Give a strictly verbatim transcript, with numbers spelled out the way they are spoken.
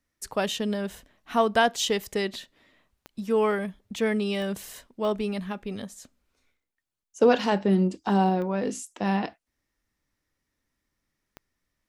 this question of how that shifted your journey of well-being and happiness. So what happened uh, was that